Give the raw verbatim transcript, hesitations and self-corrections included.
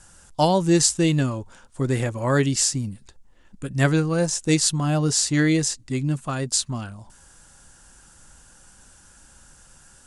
All this they know, for they have already seen it. But nevertheless they smile a serious, dignified smile.